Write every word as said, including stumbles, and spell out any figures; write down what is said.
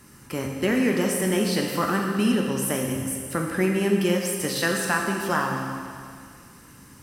They're your destination for unbeatable savings, from premium gifts to show-stopping flour.